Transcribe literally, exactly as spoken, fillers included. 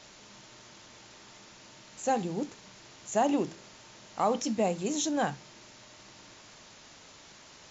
салют салют а у тебя есть жена